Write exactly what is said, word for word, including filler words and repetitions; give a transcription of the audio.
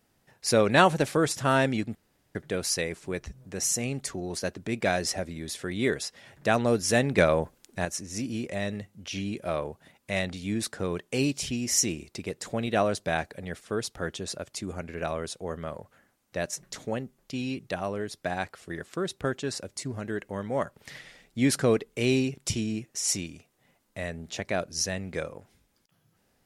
So now for the first time, you can crypto safe with the same tools that the big guys have used for years. Download Zengo, that's Z E N G O, and use code A T C to get twenty dollars back on your first purchase of two hundred dollars or more. That's twenty dollars back for your first purchase of two hundred dollars or more. Use code A T C and check out Zengo.